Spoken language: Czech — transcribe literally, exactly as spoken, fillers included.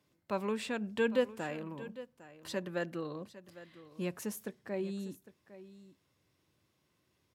Pavluša do detailu předvedl, jak se strkají